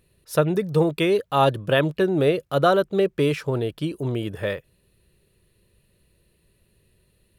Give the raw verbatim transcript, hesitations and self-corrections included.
संदिग्धों के आज ब्रैम्पटन में अदालत में पेश होने की उम्मीद है।